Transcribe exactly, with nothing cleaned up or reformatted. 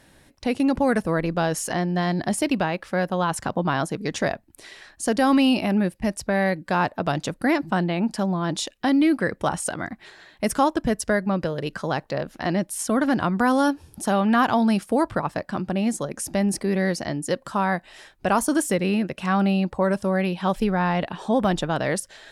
taking a Port Authority bus, and then a city bike for the last couple miles of your trip. So Domi and Move Pittsburgh got a bunch of grant funding to launch a new group last summer. It's called the Pittsburgh Mobility Collective, and it's sort of an umbrella. So not only for-profit companies like Spin Scooters and Zipcar, but also the city, the county, Port Authority, Healthy Ride, a whole bunch of others,